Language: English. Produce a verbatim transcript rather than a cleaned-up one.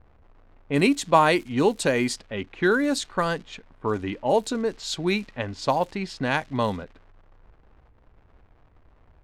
In each bite, you'll taste a curious crunch for the ultimate sweet and salty snack moment.